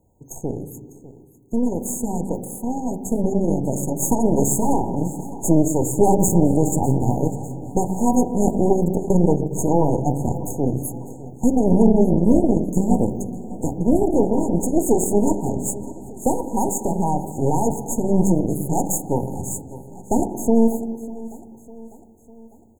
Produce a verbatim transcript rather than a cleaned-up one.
the truth. You know, it's sad that far too many of us have sung the song, Jesus loves me, this I know, but haven't yet lived in the joy of that truth. I mean, when we really get it, that we're the one Jesus loves, that has to have life-changing effects for us. That truth